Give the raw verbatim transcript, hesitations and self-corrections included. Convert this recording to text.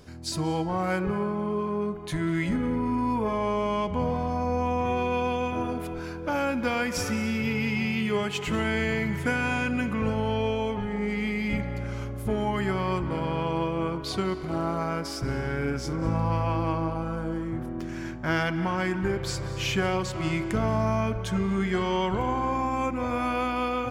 So I look to you above, and I see your strength and glory, for your love surpasses life, and my lips shall speak out to your honor.